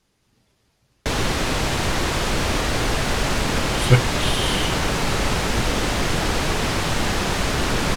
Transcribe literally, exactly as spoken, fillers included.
six.